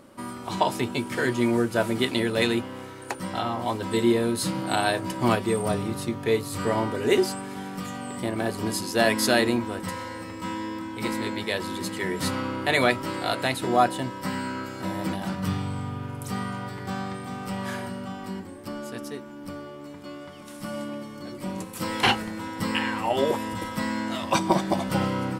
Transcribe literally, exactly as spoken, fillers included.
all the encouraging words I've been getting here lately uh, on the videos. I have no idea why the YouTube page is growing, but it is. I can't imagine this is that exciting, but I guess maybe you guys are just curious. Anyway, uh, thanks for watching, and uh, so that's it. Ow! Oh.